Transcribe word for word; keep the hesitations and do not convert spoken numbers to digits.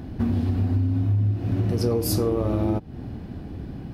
There's also uh,